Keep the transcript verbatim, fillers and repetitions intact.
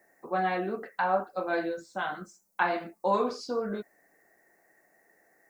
When I look out over your sands, I'm also looking